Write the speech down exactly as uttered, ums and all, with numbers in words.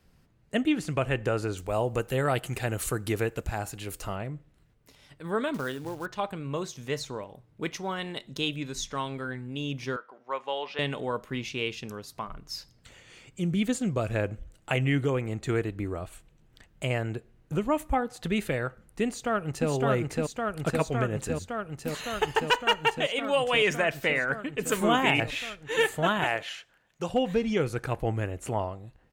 And Beavis and Butthead does as well, but there I can kind of forgive it the passage of time. Remember, we're, we're talking most visceral. Which one gave you the stronger knee-jerk revulsion or appreciation response? In Beavis and Butthead, I knew going into it it'd be rough. And the rough parts, to be fair, didn't start until start like until, start until, a couple start minutes until, in. Start until start until start until. In what way is that fair? It's a movie. Flash. Flash. The whole video is a couple minutes long.